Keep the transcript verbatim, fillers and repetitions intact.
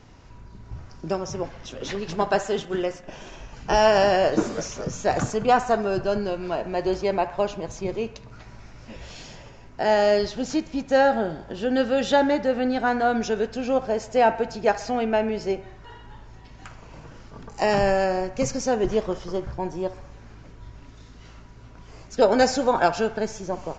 Non, c'est bon. J'ai dit que je m'en passais, je vous le laisse. Euh, c'est bien, ça me donne ma, ma deuxième accroche. Merci Eric. Euh, je vous cite Peter. Je ne veux jamais devenir un homme. Je veux toujours rester un petit garçon et m'amuser. Euh, Qu'est-ce que ça veut dire refuser de grandir? Parce qu'on a souvent, alors je précise encore,